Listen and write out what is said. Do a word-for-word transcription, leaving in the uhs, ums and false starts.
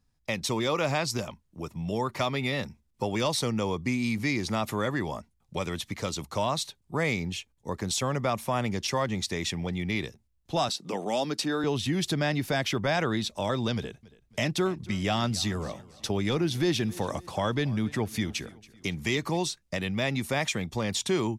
And Toyota has them, with more coming in. But we also know a B E V is not for everyone, whether it's because of cost, range, or concern about finding a charging station when you need it. Plus, the raw materials used to manufacture batteries are limited. Enter Beyond Zero, Toyota's vision for a carbon-neutral future. In vehicles and in manufacturing plants, too,